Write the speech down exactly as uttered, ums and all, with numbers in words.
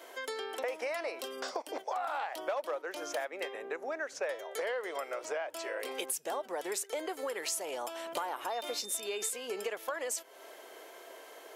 Hey, Kenny. What? Bell Brothers is having an end of winter sale. Everyone knows that, Jerry. It's Bell Brothers end of winter sale. Buy a high efficiency A C and get a furnace